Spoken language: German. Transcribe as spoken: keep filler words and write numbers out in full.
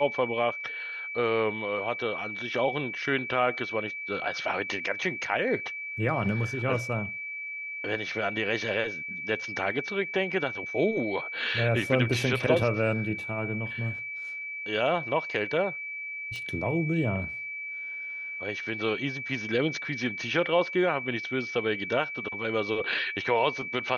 verbracht. Ähm, hatte an sich auch einen schönen Tag. Es war nicht, äh, es war heute ganz schön kalt. Ja, ne, muss ich auch Also, sagen. wenn ich mir an die recht- äh, letzten Tage zurückdenke, dachte ich, wow, Ja, es ich soll bin ein im bisschen T-Shirt raus. kälter werden, die Tage nochmal. Ja, noch kälter. Ich glaube ja. Aber ich bin so easy peasy lemon squeezy im T-Shirt rausgegangen, habe mir nichts Böses dabei gedacht und auf einmal so, ich komme raus und bin fast